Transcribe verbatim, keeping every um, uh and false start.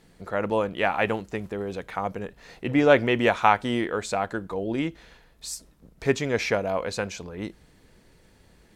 incredible. And yeah, I don't think there is a competent, it'd be like maybe a hockey or soccer goalie pitching a shutout essentially